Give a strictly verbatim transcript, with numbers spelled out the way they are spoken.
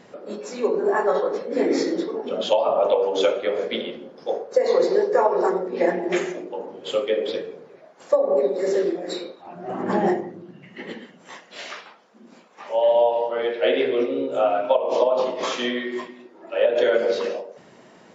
以至于我们按照所聽見行出的，在所行嘅道路上叫佢必然福，在所行嘅道路上必然蒙福。奉耶穌基督聖名，奉耶穌基督聖名去。阿門。我去睇呢本誒哥林多前書第一章嘅時候。